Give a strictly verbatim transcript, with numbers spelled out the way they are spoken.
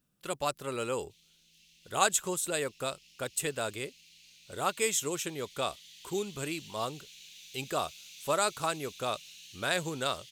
ఇతర పాత్రలలో రాజ్ ఖోస్లా యొక్క కచ్చే ధాగే, రాకేశ్ రోషన్ యొక్క ఖూన్ భరీ మాంగ్, ఇంకా ఫరా ఖాన్ యొక్క మై హూ నా.